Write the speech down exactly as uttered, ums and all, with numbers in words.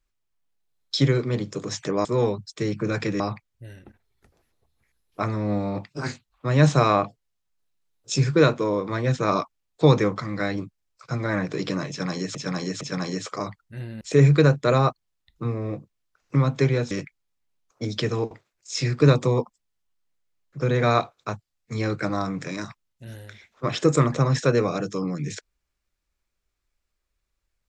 着るメリットとしては、を着ていくだけでは、うん。あのー毎朝、私服だと毎朝コーデを考え、考えないといけないじゃないです、じゃないです、じゃないですか。うん。制服だったら、もう、決まってるやつでいいけど、私服だと、どれがあ似合うかな、みたいな。うん。まあ、一つの楽しさではあると思うんです。